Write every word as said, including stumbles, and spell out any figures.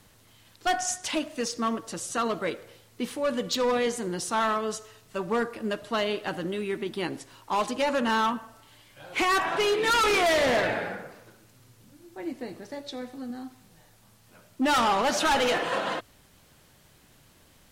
Let's take this moment to celebrate before the joys and the sorrows, the work and the play of the new year begins. All together now. Happy New Year! What do you think? Was that joyful enough? No, let's try it again.